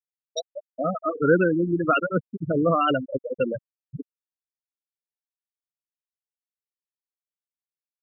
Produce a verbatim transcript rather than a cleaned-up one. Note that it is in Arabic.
اه اه رضا يجي اللي بعدها بس الله اعلم.